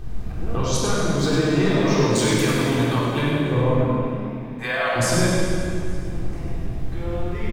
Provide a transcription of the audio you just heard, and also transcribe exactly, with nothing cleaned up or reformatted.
Alors j'espère que vous allez bien aujourd'hui, car on est en pleine couronne. Et alors, on célèbre